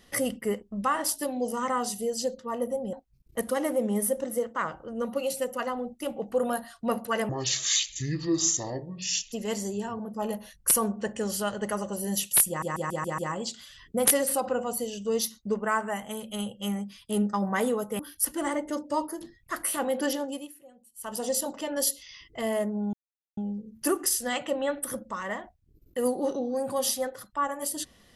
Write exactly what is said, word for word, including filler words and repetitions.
Henrique, basta mudar às vezes a toalha da mesa. A toalha da mesa para dizer, pá, não ponhas esta toalha há muito tempo, ou pôr uma, uma toalha mais. Mais festiva, sabes? Se tiveres aí alguma toalha que são daqueles, daquelas ocasiões especiais, nem que seja só para vocês os dois, dobrada em, em, em, em- ao meio, ou até, só para dar aquele toque, pá, que realmente hoje é um dia diferente, sabes? Às vezes são pequenas hum, truques, não é? Que a mente repara, o, o o inconsciente repara nestas